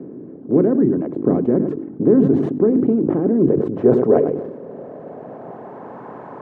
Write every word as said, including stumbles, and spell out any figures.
Whatever your next project, there's a spray paint pattern that's just right.